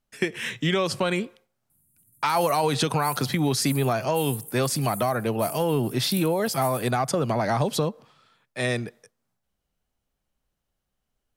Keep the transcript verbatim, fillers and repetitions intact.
You know what's funny? I would always joke around because people will see me like, oh, they'll see my daughter. They'll be like, oh, is she yours? I'll, and I'll tell them, I'm like, I hope so. And